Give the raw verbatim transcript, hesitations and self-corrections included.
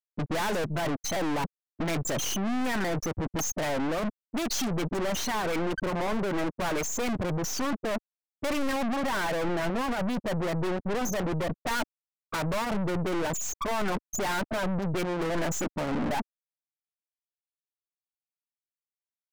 Viale Varicella, mezza scimmia, mezzo pipistrello, decide di lasciare il micromondo nel quale è sempre vissuto per inaugurare una nuova vita di avventurosa libertà a bordo della sconocchiata Bidellona seconda.